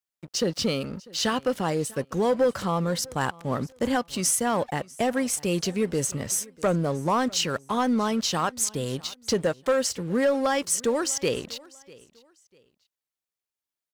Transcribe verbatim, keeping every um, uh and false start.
Cha-ching! Shopify is the global commerce platform that helps you sell at every stage of your business. From the launch your online shop stage to the first real-life store stage.